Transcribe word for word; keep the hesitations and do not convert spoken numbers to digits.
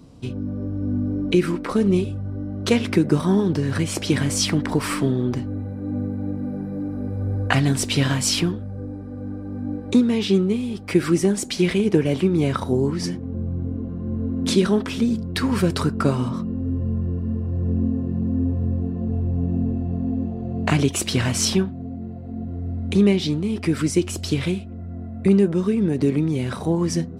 et vous prenez quelques grandes respirations profondes. À l'inspiration, imaginez que vous inspirez de la lumière rose qui remplit tout votre corps. À l'expiration, imaginez que vous expirez une brume de lumière rose